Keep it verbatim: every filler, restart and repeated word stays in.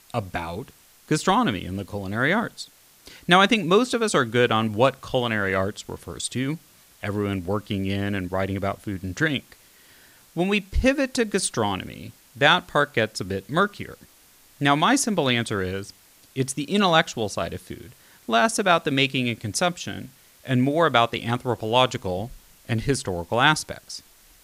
about gastronomy and the culinary arts. Now, I think most of us are good on what culinary arts refers to, everyone working in and writing about food and drink. When we pivot to gastronomy, that part gets a bit murkier. Now, my simple answer is, it's the intellectual side of food, less about the making and consumption, and more about the anthropological and historical aspects.